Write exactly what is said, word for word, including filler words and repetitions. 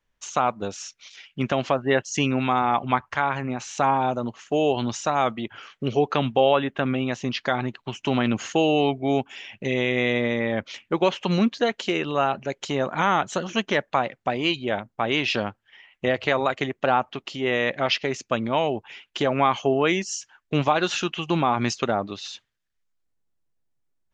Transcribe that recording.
assadas. Então fazer assim uma, uma carne assada no forno, sabe? Um rocambole também assim de carne que costuma ir no fogo. É, Eu gosto muito daquela, daquela. Ah, sabe o que é pa paella? Paeja? É aquela, aquele prato que é, acho que é espanhol, que é um arroz com vários frutos do mar misturados.